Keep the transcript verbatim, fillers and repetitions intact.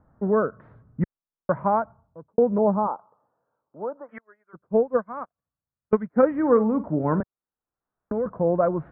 works. You are hot or cold nor hot. Would that you were either cold or hot. So because you are lukewarm nor cold, I will